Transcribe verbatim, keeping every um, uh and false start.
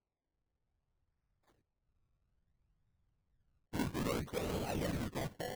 Desde allá en casa